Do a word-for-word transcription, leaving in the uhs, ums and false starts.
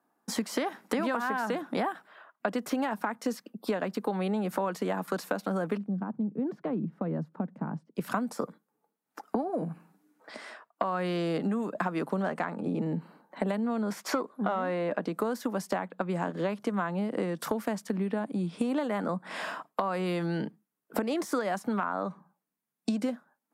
Succes. Det er jo, jo bare succes. Ja. Og det tænker jeg faktisk giver rigtig god mening i forhold til, at jeg har fået et spørgsmål, der hedder, hvilken retning ønsker I for jeres podcast i fremtiden? Uh. Og øh, nu har vi jo kun været i gang i en halvanden måneds tid, mm-hmm. og, øh, og det er gået super stærkt, og vi har rigtig mange øh, trofaste lyttere i hele landet. Og øh, på den ene side er jeg sådan meget i det,